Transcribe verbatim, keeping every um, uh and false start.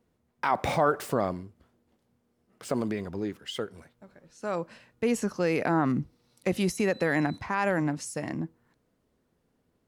apart from someone being a believer, certainly. Okay, so basically, um, if you see that they're in a pattern of sin,